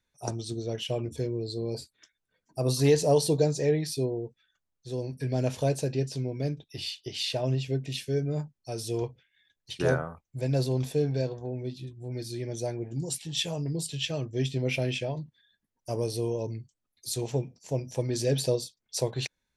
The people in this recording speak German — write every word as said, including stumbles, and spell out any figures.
haben so gesagt, schauen den Film oder sowas. Aber so jetzt auch so ganz ehrlich, so, so in meiner Freizeit jetzt im Moment, ich, ich schaue nicht wirklich Filme. Also ich glaube, Ja. wenn da so ein Film wäre, wo, mich, wo mir so jemand sagen würde, du musst den schauen, du musst den schauen, würde ich den wahrscheinlich schauen. Aber so, ähm, so von, von, von mir selbst aus zocke ich